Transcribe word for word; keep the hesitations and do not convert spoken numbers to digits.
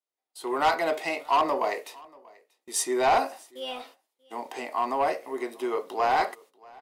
So we're not going to paint on the white. You see that? Yeah. Don't paint on the white. We're going to do it black,